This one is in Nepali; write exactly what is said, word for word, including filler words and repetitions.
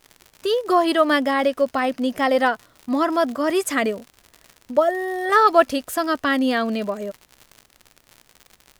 कति गहिरोमा गाडेको पाइप निकालेर मर्मत गरिछाड्यौँ। बल्ल अब ठिकसँग पानी आउने भयो।